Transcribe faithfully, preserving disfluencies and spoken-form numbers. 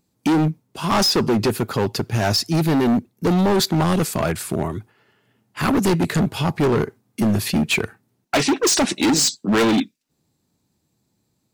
impossibly difficult to pass even in the most modified form, how would they become popular in the future? I think this stuff is really